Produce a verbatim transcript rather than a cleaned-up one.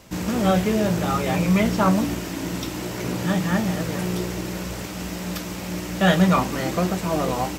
Nó thôi chứ đào dạng em mé xong á. Hái hái hái. Cái này mới ngọt nè, có có sâu là ngọt.